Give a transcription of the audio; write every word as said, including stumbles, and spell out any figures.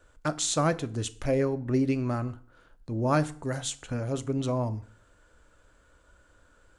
At sight of this pale, bleeding man, the wife grasped her husband's arm.